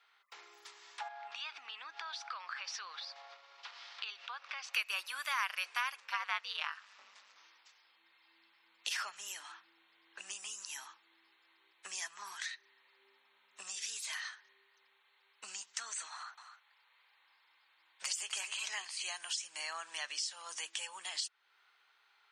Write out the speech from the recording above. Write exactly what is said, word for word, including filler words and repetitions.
Diez minutos con Jesús. El podcast que te ayuda a rezar cada día. Hijo mío, mi niño, mi amor, mi vida, mi todo. Desde que aquel anciano Simeón me avisó de que una